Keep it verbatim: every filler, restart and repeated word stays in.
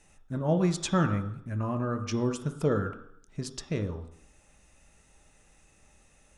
and always turning in honor of George the Third, his tail.